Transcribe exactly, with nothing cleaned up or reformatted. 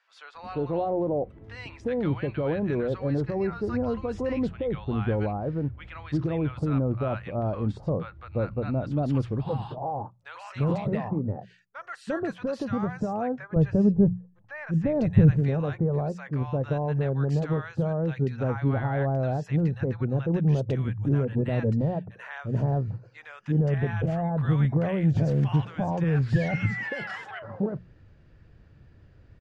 So there's a lot, there's of, little a lot of little things, things that go, that into, go it, into it, and there's always, and there's always you know, like, little mistakes when you go live, and we can always, we can always clean those up, up uh, in post, but, but, but not, not in this one. It's like, oh, no safety net. Remember Circus with the Stars? Like, they would just, they had a safety net, I feel like. It was like all the network stars would like do the high wire act, and there was a safety net. They wouldn't let them do it without a net, and have, you know, the dads and growing pains just fall to his death.